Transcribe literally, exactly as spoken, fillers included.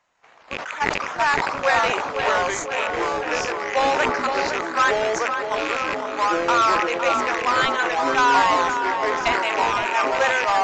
Where the world ball that comes to front, um, they basically are lying on their sides, and they want to have litter.